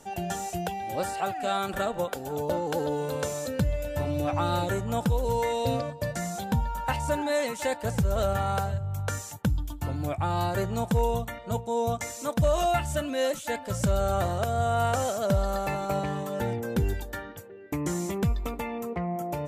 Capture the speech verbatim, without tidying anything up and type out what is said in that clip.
واسحل كان ربو معارض نقو أحسن ميشا كسار معارض نقو نقو نقو أحسن ميشا كسار